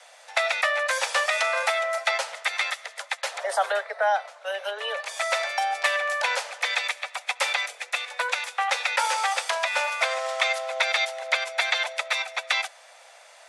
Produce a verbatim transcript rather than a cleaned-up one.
Ini sambil kita keliling-keliling yuk.